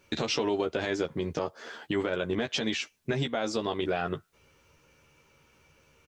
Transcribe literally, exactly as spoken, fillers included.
Itt hasonló volt a helyzet, mint a Juve elleni meccsen is. Ne hibázzon a Milán.